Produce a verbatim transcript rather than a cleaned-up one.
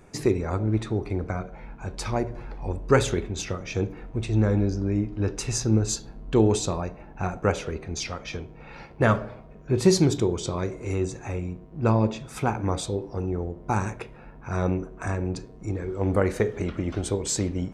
In this video I'm going to be talking about a type of breast reconstruction which is known as the latissimus dorsi uh, breast reconstruction. Now, latissimus dorsi is a large flat muscle on your back, um, and you know, on very fit people you can sort of see the